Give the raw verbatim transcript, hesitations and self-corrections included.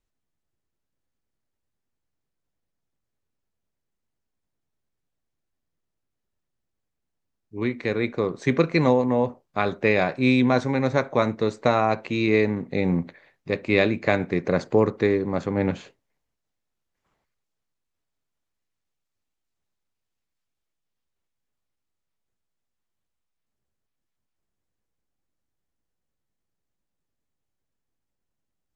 Uy, qué rico. Sí, porque no, no altea. ¿Y más o menos a cuánto está aquí en, en de aquí de Alicante, transporte, más o menos?